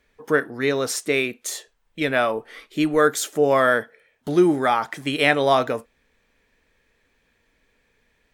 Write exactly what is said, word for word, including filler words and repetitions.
corporate real estate, you know, he works for Blue Rock, the analog of